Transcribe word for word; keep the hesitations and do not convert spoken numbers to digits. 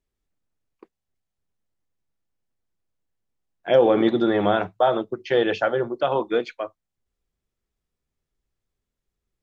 É, o amigo do Neymar. Bah, não curtia ele, achava ele muito arrogante, pá.